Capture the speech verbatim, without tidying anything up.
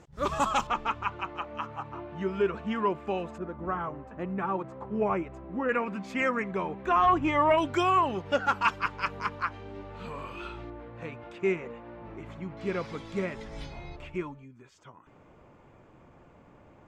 Your little hero falls to the ground, and now it's quiet. Where'd all the cheering go? Go, hero, go! Hey, kid, if you get up again, I'll kill you this time.